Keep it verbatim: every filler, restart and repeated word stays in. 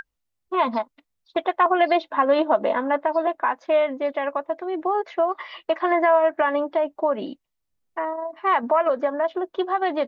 হ্যাঁ, হ্যাঁ, সেটা তাহলে বেশ ভালোই হবে। আমরা তাহলে কাছের যেটার কথা তুমি বলছো এখানে যাওয়ার প্ল্যানিংটাই করি। আহ হ্যাঁ, বলো যে আমরা আসলে কিভাবে যেতে